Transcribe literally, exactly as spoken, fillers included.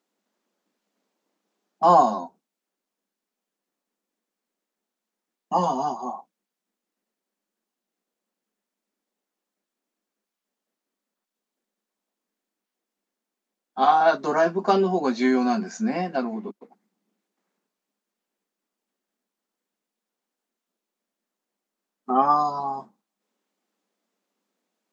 ああ。ああああああ。ああ、ドライブ感の方が重要なんですね。なるほど。ああ。